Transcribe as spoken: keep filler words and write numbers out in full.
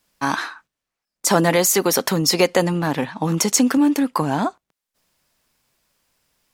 아, 전화를 쓰고서 돈 주겠다는 말을 언제쯤 그만둘 거야?